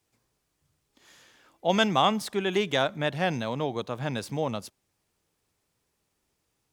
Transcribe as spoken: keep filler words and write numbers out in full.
Om en man skulle ligga med henne och något av hennes månads